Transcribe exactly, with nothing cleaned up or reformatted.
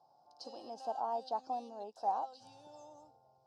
to witness that I, Jacqueline Marie Crouch,